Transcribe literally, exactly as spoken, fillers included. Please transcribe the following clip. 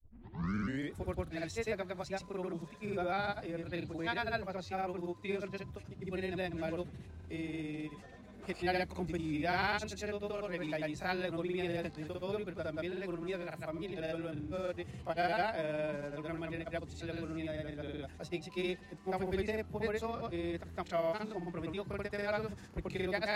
Porque nella stessa capacità produttiva e la capacità produttiva di poner en valor generar competitividad, revitalizar la economía del territorio, pero también la economía de las familias, para de alguna manera crear potencial la economía de la ciudad. Así que estamos felices por eso, estamos trabajando, comprometidos con este diálogo, porque lo que